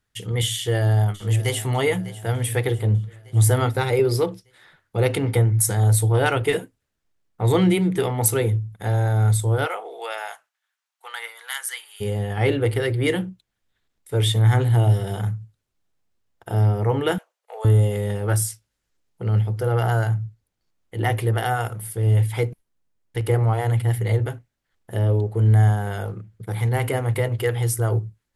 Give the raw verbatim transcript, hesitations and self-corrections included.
مش مش آه، مش بتعيش في ميه، فاهم؟ مش فاكر كان المسمى بتاعها ايه بالظبط، ولكن كانت آه، صغيره كده. اظن دي بتبقى مصريه، آه صغيره، وكنا جايبين لها زي آه، علبه كده كبيره، فرشناها لها آه رمله وبس. كنا بنحط لها بقى الاكل بقى في في حته كده معينه كده في العلبه. آه وكنا فاتحين لها كده مكان كده، بحيث لو